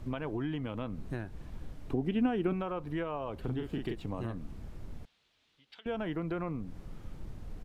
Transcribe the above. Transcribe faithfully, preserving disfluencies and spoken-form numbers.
만약 올리면은 예. 독일이나 이런 나라들이야 견딜 수 있겠지만은 예. 이탈리아나 이런 데는